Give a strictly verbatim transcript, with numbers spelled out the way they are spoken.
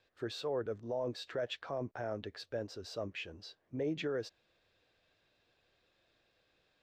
for sort of long stretch compound expense assumptions. Major